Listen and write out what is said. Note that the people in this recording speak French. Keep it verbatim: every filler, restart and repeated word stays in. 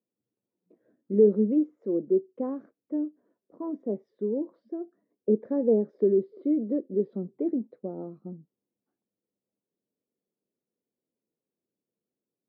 Le ruisseau Descartes prend sa source et traverse le sud de son territoire.